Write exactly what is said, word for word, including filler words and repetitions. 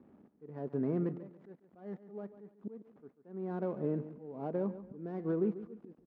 It has an ambidextrous bias selector switch for semi-auto and full auto. The mag release switch is